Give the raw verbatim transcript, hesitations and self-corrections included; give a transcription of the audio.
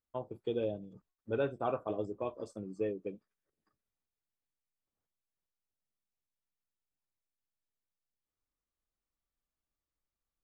موقف كده يعني، بدأت تتعرف على أصدقائك أصلا إزاي وكده؟